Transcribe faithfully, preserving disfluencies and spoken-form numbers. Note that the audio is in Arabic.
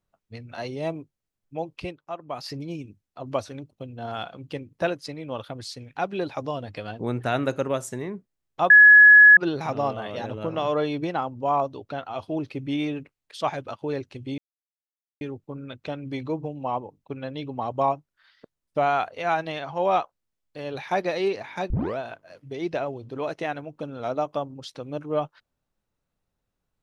من ايام، ممكن اربع سنين، اربع سنين كنا، يمكن ثلاث سنين ولا خمس سنين قبل الحضانه كمان. وانت عندك اربع سنين؟ قبل الحضانه اه يا يعني، كنا لهوي. قريبين عن بعض، وكان اخوه الكبير صاحب اخويا الكبير، وكنا كان بيجيبهم مع، كنا نيجوا مع بعض. فيعني هو الحاجة ايه، حاجة بعيدة قوي دلوقتي، يعني ممكن العلاقة مستمرة